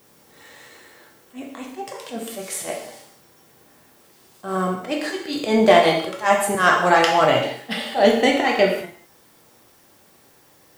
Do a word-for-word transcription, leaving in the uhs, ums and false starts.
I, I think I can fix it. Um, it could be indented, but that's not what I wanted. I think I can